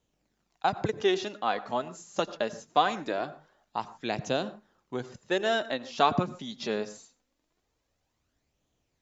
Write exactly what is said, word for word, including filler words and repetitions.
Application icons such as Finder are flatter with thinner and sharper features.